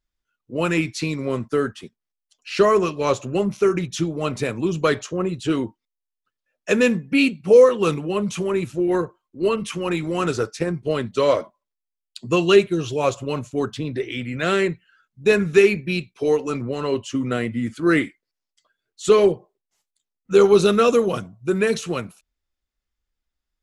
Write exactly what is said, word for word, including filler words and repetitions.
one eighteen, one thirteen. Charlotte lost one thirty-two, one ten, lose by twenty-two, and then beat Portland one twenty-four, one twenty-one as a ten-point dog. The Lakers lost one fourteen to eighty-nine. Then they beat Portland one oh two, ninety-three. So there was another one. The next one,